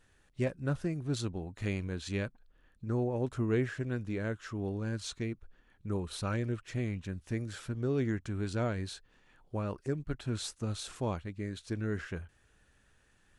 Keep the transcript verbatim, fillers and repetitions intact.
Yet nothing visible came as yet, no alteration in the actual landscape, no sign of change in things familiar to his eyes, while impetus thus fought against inertia.